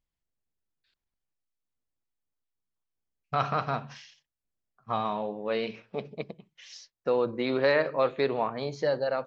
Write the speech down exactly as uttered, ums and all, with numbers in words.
हाँ हाँ हाँ। हाँ वही। तो दीव है, और फिर वहीं से अगर आप